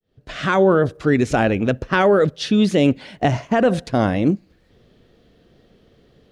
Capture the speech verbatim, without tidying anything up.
power of pre-deciding, the power of choosing ahead of time